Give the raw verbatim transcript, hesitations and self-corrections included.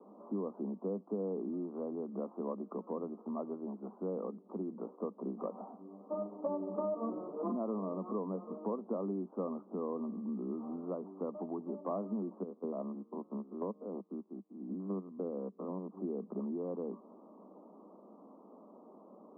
i u afinitete i želje da se vodi kao porodični magazin za sve od tri do sto tri godine. I naravno na prvom mjestu sport, ali i sve ono što zaista pobuđuje pažnju i sve izložbe, promocije, premijere.